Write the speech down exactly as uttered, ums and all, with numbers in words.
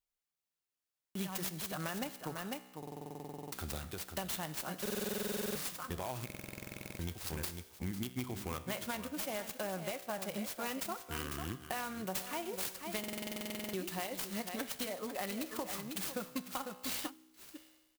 Liegt es nicht an meinem MacBook? An meinem MacBook? Kann sein, das kann Dann scheint es an... Wir brauchen Mikrofone. Mikrofone. Na, ich meine, du bist ja jetzt äh, weltweiter Influencer. Mhm. Ähm, das heißt, wenn du teilst, möchte ja irgendeine Mikrofon.